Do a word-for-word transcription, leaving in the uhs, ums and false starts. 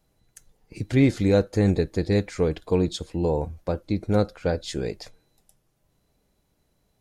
He briefly attended the Detroit College of Law but did not graduate.